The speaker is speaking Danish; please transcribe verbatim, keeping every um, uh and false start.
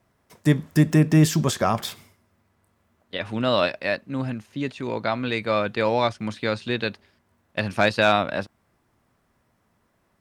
Det, det, det, det er super skarpt. Ja, hundrede år. Ja, nu er han fireogtyve år gammel, ikke? Og det overrasker måske også lidt, at, at han faktisk er... Altså,